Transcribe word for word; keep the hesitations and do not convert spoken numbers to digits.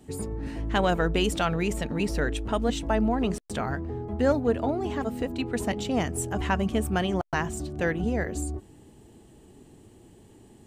However, based on recent research published by Morningstar, Bill would only have a fifty percent chance of having his money last thirty years.